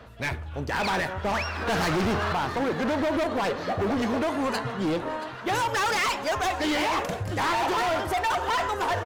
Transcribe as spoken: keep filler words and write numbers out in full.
Nè, con trả ba nè. Đó, cái thằng gì đi, bà tối rồi cứ đốt đốt đốt hoài. Đừng có gì cũng đốt luôn á. Gì vậy? Giữ ông đâu nè, giữ ông. Cái gì vậy? Trả cho tôi. Sẽ đốt hết con thịt.